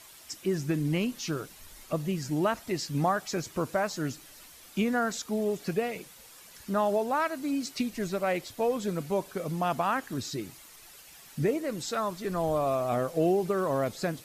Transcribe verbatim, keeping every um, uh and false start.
is the nature of these leftist Marxist professors in our schools today. Now, a lot of these teachers that I expose in the book of Mobocracy, they themselves, you know, uh, are older or have since